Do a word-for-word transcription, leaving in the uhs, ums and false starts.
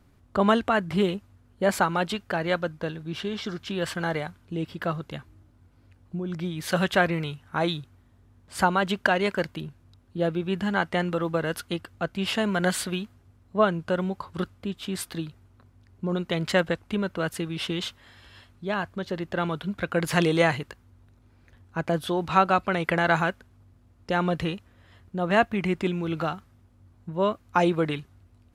कमलपाध्ये या सामाजिक कार्याबद्दल विशेष रुची असणाऱ्या लेखिका होत्या. मुलगी, सहचारिणी, आई, सामाजिक कार्यकर्ती या विविध नात्यांबरोबरच एक अतिशय मनस्वी व अंतर्मुख वृत्तीची स्त्री म्हणून त्यांच्या व्यक्तिमत्वाचे विशेष या आत्मचरित्रामधून प्रकट झालेले आहेत. आता जो भाग आपण ऐकणार आहात त्यामध्ये नव्या पिढीतील मुलगा व आईवडील